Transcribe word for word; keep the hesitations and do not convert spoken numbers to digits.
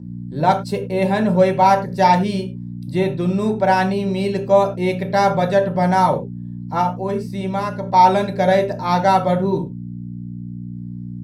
लक्ष्य एहन होयबाक चाही जे दुनू प्राणी मिल कऽ एकटा बजट बनाउ आ ओहि सीमाक पालन करैत आगाँ बढ़ू।